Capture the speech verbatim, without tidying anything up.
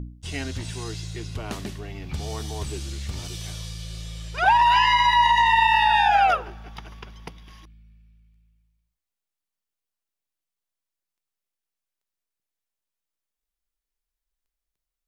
Canopy Tours is bound to bring in more and more visitors from out of town.